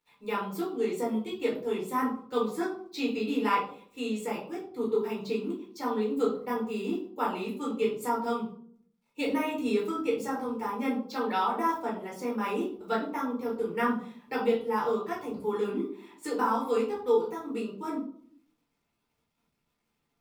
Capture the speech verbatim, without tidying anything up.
nhằm giúp người dân tiết kiệm thời gian, công sức, chi phí đi lại khi giải quyết thủ tục hành chính trong lĩnh vực đăng ký, quản lý phương tiện giao thông. Hiện nay thì phương tiện giao thông cá nhân, trong đó đa phần là xe máy, vẫn tăng theo từng năm, đặc biệt là ở các thành phố lớn, dự báo với tốc độ tăng bình quân